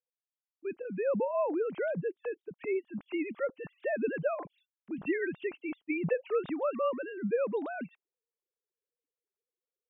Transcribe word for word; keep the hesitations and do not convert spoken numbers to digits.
With available all-wheel drive that sets the pace and seating for up to seven adults. With zero to sixty speed that throws you one moment and available lounge.